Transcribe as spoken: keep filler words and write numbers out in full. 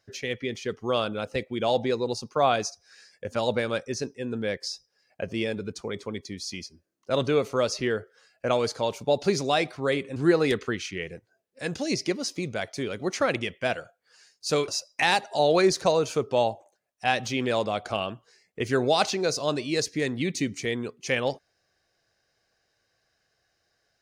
championship run. And I think we'd all be a little surprised if Alabama isn't in the mix at the end of the twenty twenty-two season. That'll do it for us here at Always College Football. Please like, rate, and really appreciate it. And please give us feedback too. Like, we're trying to get better. So it's at Always College Football at gmail dot com. If you're watching us on the E S P N YouTube channel, channel